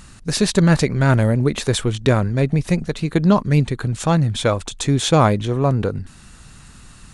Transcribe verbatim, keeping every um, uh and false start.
The systematic manner in which this was done made me think that he could not mean to confine himself to two sides of London.